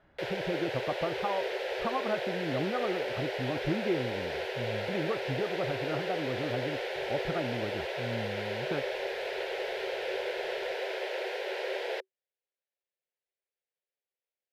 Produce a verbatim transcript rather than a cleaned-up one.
생태계에 적합한 사업, 창업을 할 수 있는 역량을 가르치는 건 개인계획입니다. 음. 근데 이걸 기재부가 사실은 한다는 거죠. 사실 어폐가 있는 거죠. 음. 그러니까